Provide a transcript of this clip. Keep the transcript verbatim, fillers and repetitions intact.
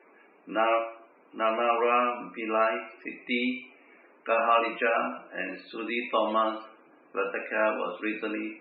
Namara Pillai Siti Kahalija and Sudi Thomas Vataka was recently